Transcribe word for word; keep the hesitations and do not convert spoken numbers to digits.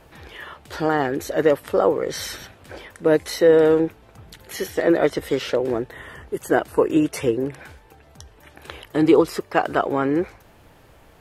plants, uh, they're flowers, but uh, it's just an artificial one. It's not for eating. And they also cut that one